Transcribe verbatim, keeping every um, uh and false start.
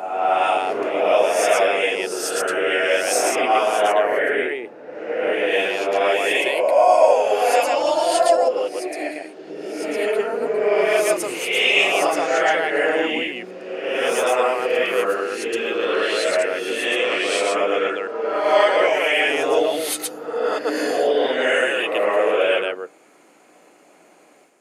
Uh, well, Sally is a story at sixty miles an hour ferry. And I think, oh, that's a little trouble. Got some keys on the tracker. We've got on paper to do the racetrack. Just like another old American or whatever.